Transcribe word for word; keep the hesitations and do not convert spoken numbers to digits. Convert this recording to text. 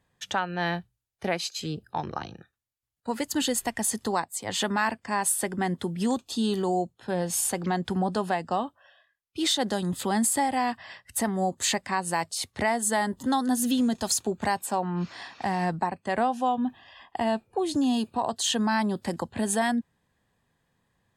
umieszczane treści online. Powiedzmy, że jest taka sytuacja, że marka z segmentu beauty lub z segmentu modowego pisze do influencera, chce mu przekazać prezent, no nazwijmy to współpracą e, barterową. E, później po otrzymaniu tego prezentu